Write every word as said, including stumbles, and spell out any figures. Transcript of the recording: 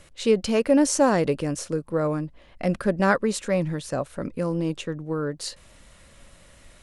She had taken a side against Luke Rowan and could not restrain herself from ill-natured words.